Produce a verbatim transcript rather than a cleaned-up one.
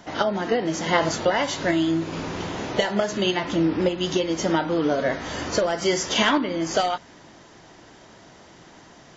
Oh my goodness, I have a splash screen. That must mean I can maybe get into my bootloader. So I just counted and saw